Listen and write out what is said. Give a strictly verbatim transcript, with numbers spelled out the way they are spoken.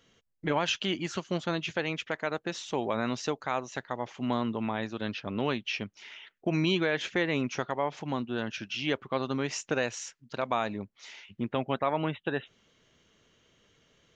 Eu acho que isso funciona diferente para cada pessoa, né? No seu caso, você acaba fumando mais durante a noite. Comigo era diferente. Eu acabava fumando durante o dia por causa do meu estresse do trabalho. Então, quando eu estava muito estressado.